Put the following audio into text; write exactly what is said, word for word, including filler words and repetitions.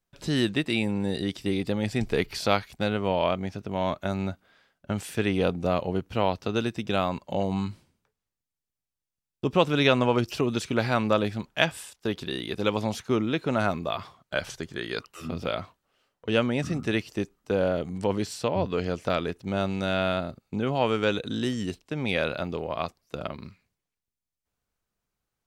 tidigt in i kriget. Jag minns inte exakt när det var. Jag minns att det var en, en fredag och vi pratade lite grann om... Då pratade vi lite grann om vad vi trodde skulle hända liksom efter kriget. Eller vad som skulle kunna hända efter kriget, så att säga. Och jag minns inte riktigt eh, vad vi sa då, helt ärligt. Men eh, nu har vi väl lite mer ändå att... Eh,